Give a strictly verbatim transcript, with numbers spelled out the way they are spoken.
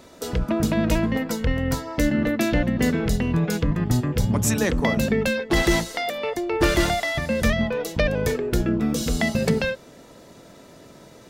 Motilekon